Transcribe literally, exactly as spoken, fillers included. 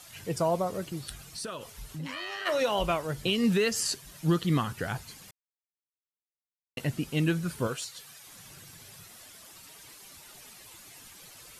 It's all about rookies. So, literally all about rookies. In this rookie mock draft, at the end of the first,